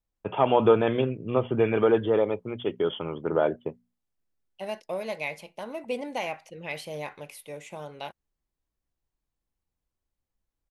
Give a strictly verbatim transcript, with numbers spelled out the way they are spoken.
E, Tam o dönemin nasıl denir böyle ceremesini çekiyorsunuzdur belki. Evet öyle gerçekten ve benim de yaptığım her şeyi yapmak istiyor şu anda.